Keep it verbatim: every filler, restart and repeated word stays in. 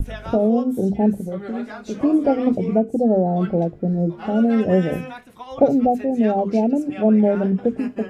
Change and controversy, the team government executive allowance election was finally over. Colton Becker and Noel Drummond won more than fifty-six